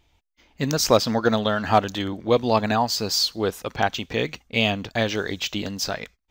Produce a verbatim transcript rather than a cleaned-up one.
In this lesson, we're going to learn how to do weblog analysis with Apache Pig and Azure H D Insight.